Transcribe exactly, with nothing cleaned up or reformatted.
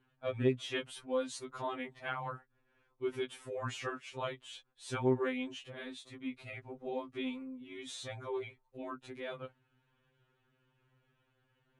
Amidships was the conning tower, with its four searchlights, so arranged as to be capable of being used singly or together.